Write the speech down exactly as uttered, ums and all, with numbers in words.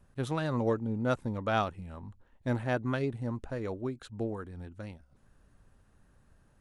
His landlord knew nothing about him and had made him pay a week's board in advance.